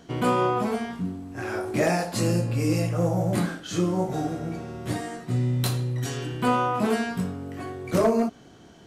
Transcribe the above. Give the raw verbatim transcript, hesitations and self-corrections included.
I've got to get home soon. Gonna